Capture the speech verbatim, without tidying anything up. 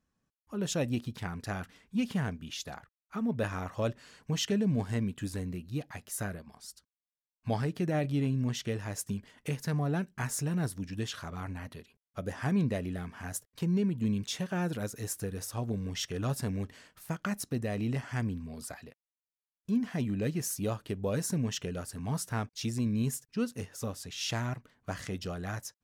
حالا شاید یکی کمتر، یکی هم بیشتر، اما به هر حال مشکل مهمی تو زندگی اکثر ماست. ماهایی که درگیر این مشکل هستیم احتمالاً اصلاً از وجودش خبر نداریم و به همین دلیل هم هست که نمیدونیم چقدر از استرس ها و مشکلاتمون فقط به دلیل همین معضله. این هیولای سیاه که باعث مشکلات ماست هم چیزی نیست جز احساس شرم و خجالت